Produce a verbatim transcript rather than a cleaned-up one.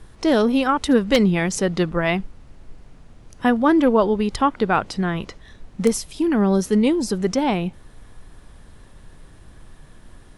"Still, he ought to have been here," said Debray. "I wonder what will be talked about tonight. This funeral is the news of the day."